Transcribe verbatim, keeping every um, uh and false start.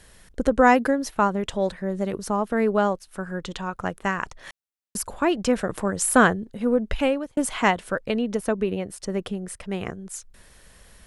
But the bridegroom's father told her that it was all very well for her to talk like that. It was quite different for his son, who would pay with his head for any disobedience to the king's commands.